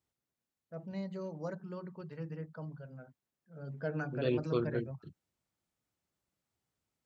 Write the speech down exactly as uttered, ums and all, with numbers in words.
अपने जो वर्कलोड को धीरे धीरे कम करना अ, करना कर, मतलब बिल्कुल करेगा। बिल्कुल।